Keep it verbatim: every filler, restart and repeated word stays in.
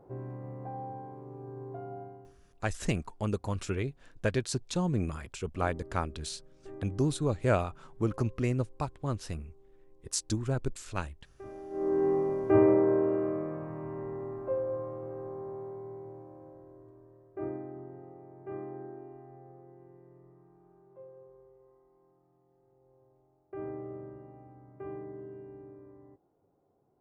"I think, on the contrary, that it's a charming night," replied the Countess, "and those who are here will complain of but one thing. It's too rapid flight."